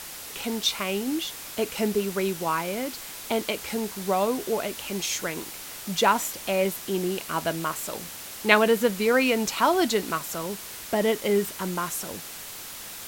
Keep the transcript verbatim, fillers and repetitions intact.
can change, it can be rewired, and it can grow or it can shrink, just as any other muscle. Now, it is a very intelligent muscle, but it is a muscle.